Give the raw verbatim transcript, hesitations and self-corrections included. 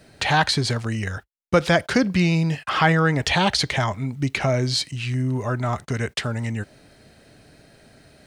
taxes every year. But that could mean hiring a tax accountant because you are not good at turning in your